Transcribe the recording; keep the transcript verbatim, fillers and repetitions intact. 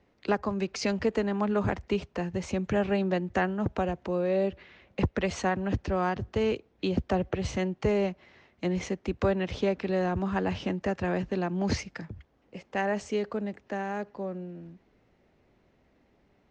la convicción que tenemos los artistas de siempre reinventarnos para poder expresar nuestro arte y estar presente en ese tipo de energía que le damos a la gente a través de la música. Estar así de conectada con